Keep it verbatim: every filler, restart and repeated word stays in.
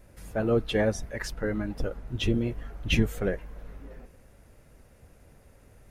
fellow jazz experimenter Jimmy Giuffre.